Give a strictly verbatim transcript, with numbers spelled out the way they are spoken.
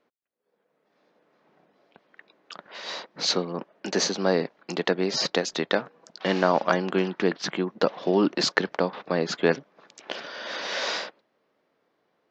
So this is my database test data, and now I'm going to execute the whole script of MySQL.